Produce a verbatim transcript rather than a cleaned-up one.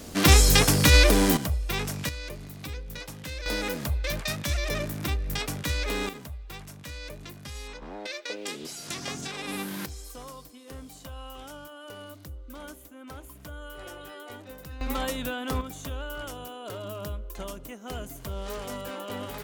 من و شب تا که هستم